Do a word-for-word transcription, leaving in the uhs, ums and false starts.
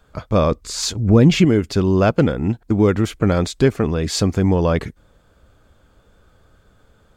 But when she moved to Lebanon, the word was pronounced differently, something more like